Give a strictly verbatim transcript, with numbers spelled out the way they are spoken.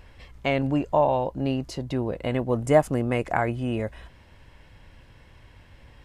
And we all need to do it. And it will definitely make our year